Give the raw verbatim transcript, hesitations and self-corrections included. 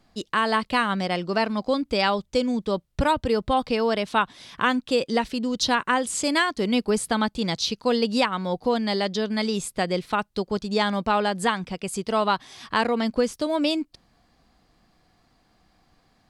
Alla Camera il governo Conte ha ottenuto proprio poche ore fa anche la fiducia al Senato e noi questa mattina ci colleghiamo con la giornalista del Fatto Quotidiano Paola Zanca che si trova a Roma in questo momento.